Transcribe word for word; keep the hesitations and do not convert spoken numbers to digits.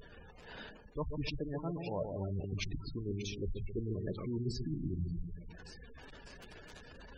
Doch am strenge Rangordnung und Spitzungen schlechte Stimme und Natur missfiel ihm.